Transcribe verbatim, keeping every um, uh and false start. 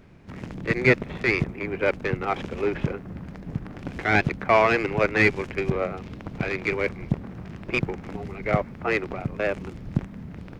Didn't get to see him. He was up in Oskaloosa. I tried to call him and wasn't able to. Uh, I didn't get away from people from the moment I got off the plane about eleven.